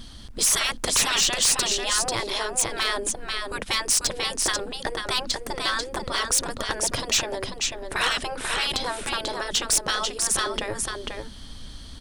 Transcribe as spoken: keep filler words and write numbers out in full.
Beside the treasures, the young and handsome man who advanced to meet them, and thanked the nun, the blacksmith, and the countryman for having freed him from the magic spell he was under.